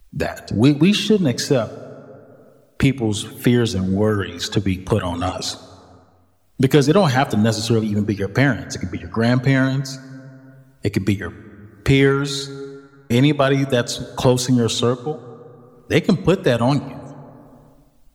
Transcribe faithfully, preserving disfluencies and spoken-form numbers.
that. We we shouldn't accept people's fears and worries to be put on us. Because it don't have to necessarily even be your parents. It could be your grandparents. It could be your peers. Anybody that's close in your circle. They can put that on you.